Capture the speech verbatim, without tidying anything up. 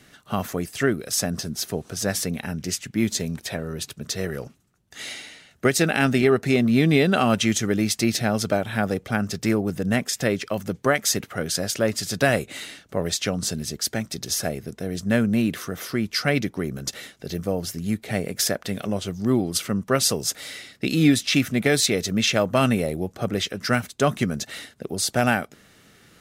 halfway through a sentence for possessing and distributing terrorist material. Britain and the European Union are due to release details about how they plan to deal with the next stage of the Brexit process later today. Boris Johnson is expected to say that there is no need for a free trade agreement that involves the U K accepting a lot of rules from Brussels. The E U's chief negotiator, Michel Barnier, will publish a draft document that will spell out